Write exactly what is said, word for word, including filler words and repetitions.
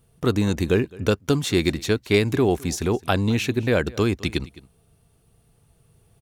പ്രതിനിധികൾ ദത്തം ശേഖരിച്ച് കേന്ദ്ര ഓഫീസിലോ അന്വേഷകന്റെ അടുത്തോ എത്തിക്കുന്നു.